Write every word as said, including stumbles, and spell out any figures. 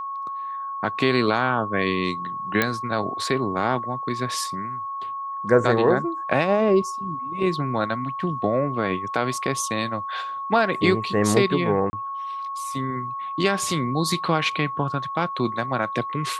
Aquele lá, velho, Guns, não, sei lá, alguma coisa assim. Guns Tá N' ligado? Roses? É, esse mesmo, mano. É muito bom, velho. Eu tava esquecendo. Mano, e o Sim, que sim, que muito seria? bom. Sim. E assim, música eu acho que é importante pra tudo, né, mano? Até pra um